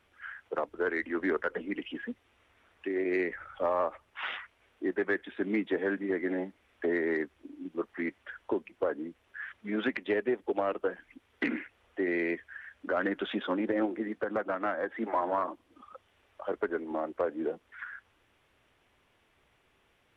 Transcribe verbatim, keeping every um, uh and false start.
ਰੱਬ ਦਾ ਰੇਡੀਓ ਵੀ ਉਹ ਤਾਂ ਹੀ ਲਿਖੀ ਸੀ। ਅਤੇ ਇਹਦੇ ਵਿੱਚ ਸਿੰਮੀ ਚਹਿਲ ਜੀ ਹੈਗੇ ਨੇ ਅਤੇ ਗੁਰਪ੍ਰੀਤ ਘੋਗੀ ਭਾਜੀ, ਮਿਊਜ਼ਿਕ ਜੈਦੇਵ ਕੁਮਾਰ ਦਾ। ਅਤੇ ਗਾਣੇ ਤੁਸੀਂ ਸੁਣੀ ਰਹੇ ਹੋਗੇ ਜੀ। ਪਹਿਲਾ ਗਾਣਾ ਐਸੀ ਮਾਵਾਂ, ਹਰਭਜਨ ਮਾਨ ਭਾਜੀ ਦਾ।